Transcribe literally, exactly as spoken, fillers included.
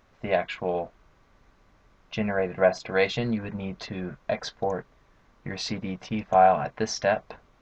the actual generated restoration, you would need to export your C D T file at this step.